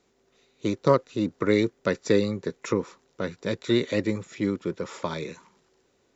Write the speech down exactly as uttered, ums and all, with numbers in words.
he thought he's brave by saying the truth but he's actually adding fuel to the fire